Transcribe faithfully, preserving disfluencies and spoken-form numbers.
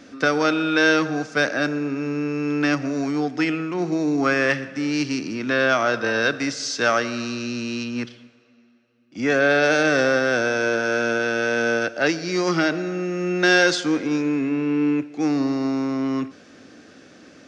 تولاه فأنه يضله ويهديه إلى عذاب السعير يا أيها الناس إن كنتم